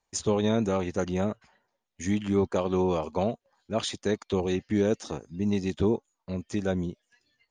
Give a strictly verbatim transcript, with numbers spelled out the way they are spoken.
L'historien d'art italien Giulio Carlo Argan, l'architecte aurait pu être Benedetto Antelami.